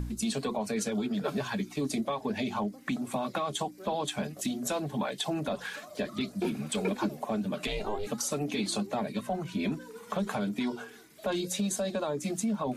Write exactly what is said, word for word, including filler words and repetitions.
指出到國際社會面臨一系列挑戰，包括氣候變化加速、多場戰爭同埋衝突、日益嚴重嘅貧困同埋飢餓以及新技術帶嚟嘅風險。佢強調，第二次世界大戰之後，